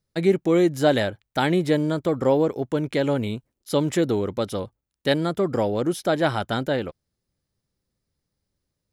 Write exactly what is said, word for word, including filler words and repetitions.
मागीर पळयत जाल्यार, तांणी जेन्ना तो ड्रॉवर ओपन केलो न्ही, चमचे दवरपाचो, तेन्ना तो ड्रॉवरूच ताज्या हातांत आयलो.